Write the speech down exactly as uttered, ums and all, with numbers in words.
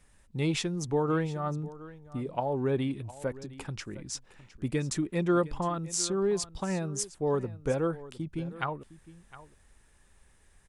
Nations bordering on the already infected countries begin to enter upon serious plans for the better keeping out